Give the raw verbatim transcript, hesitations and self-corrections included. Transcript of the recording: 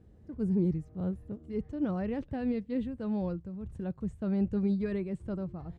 Tu cosa mi hai risposto? Ho detto no, in realtà mi è piaciuto molto, forse l'accostamento migliore che è stato fatto.